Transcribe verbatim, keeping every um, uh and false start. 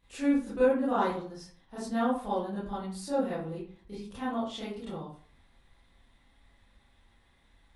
Truth, the burden of idleness, has now fallen upon him so heavily that he cannot shake it off.